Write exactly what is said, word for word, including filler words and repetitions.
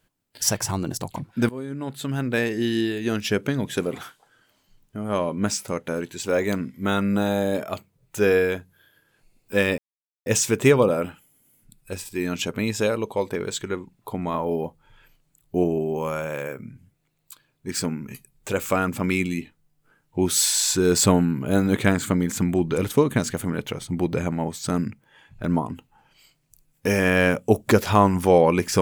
sexhandeln i Stockholm. Det var ju något som hände i Jönköping också väl? Jag har mest hört det här ryktesvägen. Men eh, att eh, eh, S V T var där. S V T Jönköping i sig, lokal-tv, skulle komma och, och eh, liksom träffa en familj hos, eh, som en ukrainsk familj som bodde, eller två ukrainska familjer tror jag, som bodde hemma hos en, en man. Eh, och att han var liksom